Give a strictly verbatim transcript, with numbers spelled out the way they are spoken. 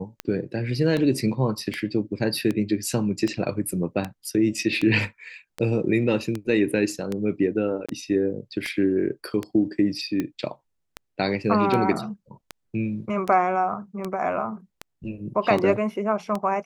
对，但是现在这个情况其实就不太确定这个项目接下来会怎么办，所以其实，呃，领导现在也在想有没有别的一些就是客户可以去找，大概现在是这么个情嗯况。嗯明白了，明白了。嗯，我感觉好的，跟学校生活还